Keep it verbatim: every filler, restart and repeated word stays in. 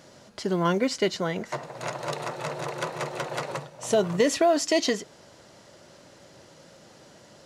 to the longer stitch length. So this row of stitches